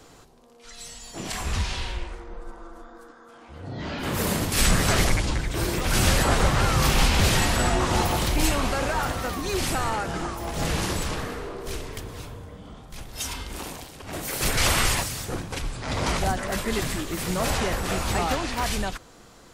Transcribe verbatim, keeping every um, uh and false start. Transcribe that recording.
That ability is not yet recharged. I don't have enough.